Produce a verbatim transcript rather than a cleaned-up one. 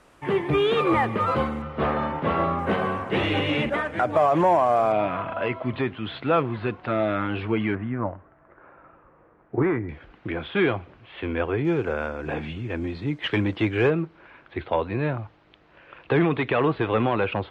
Apparemment, à, à écouter tout cela, vous êtes un joyeux vivant. Oui, bien sûr. C'est merveilleux, la, la vie, la musique. Je fais le métier que j'aime. C'est extraordinaire. T'as vu Monte Carlo, c'est vraiment la chanson